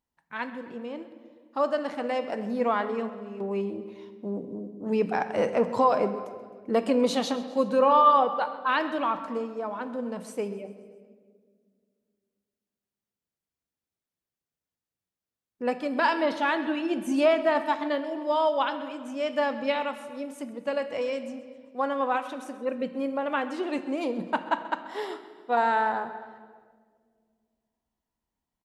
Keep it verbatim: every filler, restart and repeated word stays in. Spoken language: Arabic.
عنده الإيمان، هو ده اللي خلاه يبقى الهيرو عليهم وي- و- ويبقى القائد، لكن مش عشان قدرات، عنده العقلية وعنده النفسية. لكن بقى مش عنده ايد زيادة فاحنا نقول واو عنده ايد زيادة بيعرف يمسك بثلاث ايادي وانا ما بعرفش امسك غير باتنين، ما انا ما عنديش غير اتنين ف